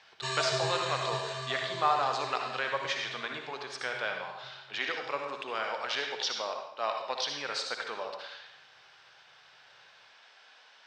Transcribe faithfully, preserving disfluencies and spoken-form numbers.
Bez ohledu na to, jaký má názor na Andreje Babiše, že to není politické téma, že jde opravdu do tuhého a že je potřeba ta opatření respektovat,